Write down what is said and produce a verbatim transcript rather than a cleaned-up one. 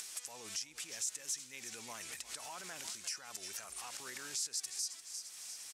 Follow G P S designated alignment to automatically travel without operator assistance.